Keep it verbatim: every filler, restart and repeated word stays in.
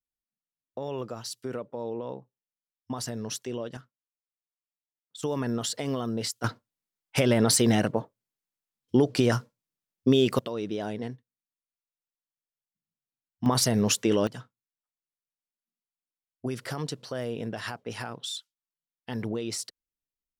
Olga Spyropoulou, Masennustiloja. Suomennos englannista Helena Sinervo. Lukija Miiko Toiviainen. Masennustiloja. We've come to play in the happy house and waste